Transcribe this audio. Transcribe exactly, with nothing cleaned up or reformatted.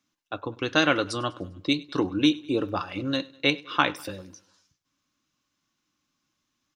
A completare la zona punti Trulli, Irvine e Heidfeld.